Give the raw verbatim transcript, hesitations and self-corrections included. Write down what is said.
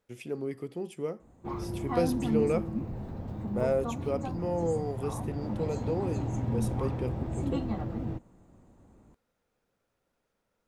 je file un mauvais coton, tu vois. Si tu fais pas ce bilan-là, bah tu peux rapidement rester longtemps là-dedans et bah c'est pas hyper cool pour toi.